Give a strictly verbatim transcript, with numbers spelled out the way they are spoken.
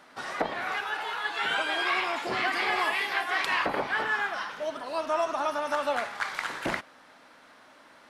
老不打，老不打，老不打，老不打，老不打。